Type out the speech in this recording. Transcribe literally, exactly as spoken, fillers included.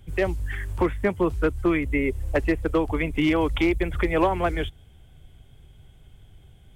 Putem pur și simplu să tui de aceste două cuvinte e ok, pentru că ne luăm la mișto.